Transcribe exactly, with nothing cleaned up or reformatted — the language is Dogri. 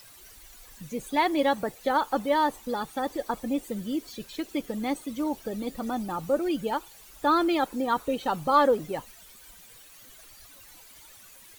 जिसलै मेरा बच्चा अभ्यास क्लासा च अपने संगीत शिक्षक दे कन्नै सैह्योग करने थमां नाबर होई गेआ तां में अपने आपे शा बाह्‌र होई गेआ।